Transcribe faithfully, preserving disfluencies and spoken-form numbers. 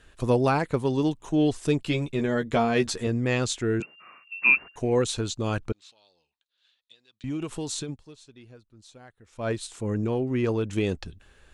For the lack of a little cool thinking in our guides and masters, the course has not been followed, and the beautiful simplicity has been sacrificed for no real advantage.